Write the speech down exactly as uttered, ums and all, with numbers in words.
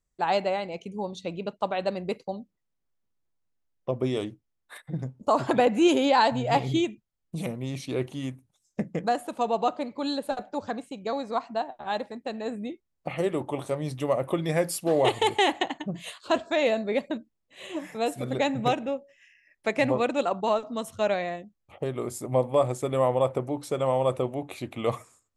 العادة يعني أكيد هو مش هيجيب الطبع ده من بيتهم. طبيعي. طبعا بديهي يعني أكيد. يعني شيء أكيد. بس فبابا كان كل سبت وخميس يتجوز واحدة، عارف أنت الناس دي. حلو، كل خميس جمعة كل نهاية أسبوع واحدة. حرفيا بجد. بس فكان برضو فكانوا برضو الأبهات مسخرة يعني. حلو، مرضاها سلم على مرات أبوك، سلم على مرات أبوك شكله.